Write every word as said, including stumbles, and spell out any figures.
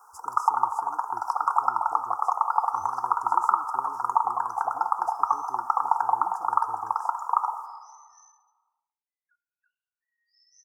discuss some of Summit Group's upcoming projects and how they're positioned to elevate the lives of not just the people that are into their projects,